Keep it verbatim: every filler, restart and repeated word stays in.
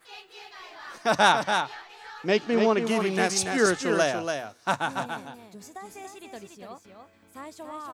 Make me want to give him that spiritual laugh.